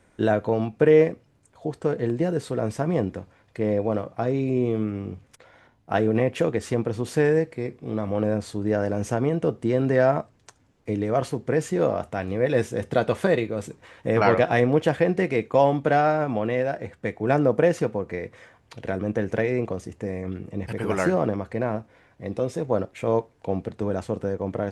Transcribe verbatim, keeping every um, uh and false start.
La compré justo el día de su lanzamiento. Que bueno, hay, mm, hay un hecho que siempre sucede, que una moneda en su día de lanzamiento tiende a elevar su precio hasta niveles estratosféricos. Eh, porque Claro, hay mucha gente que compra moneda especulando precio porque realmente el trading consiste en, en especular. especulaciones más que nada. Entonces, bueno, yo compré- tuve la suerte de comprar